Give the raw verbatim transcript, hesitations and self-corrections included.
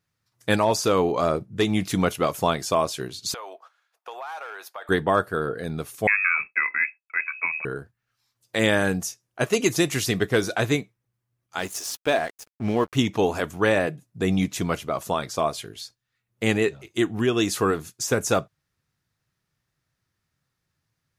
And also, uh, They Knew Too Much About Flying Saucers. So the latter is by Gray Barker and the former. And I think it's interesting because I think, I suspect more people have read They Knew Too Much About Flying Saucers. And it, yeah. it really sort of sets up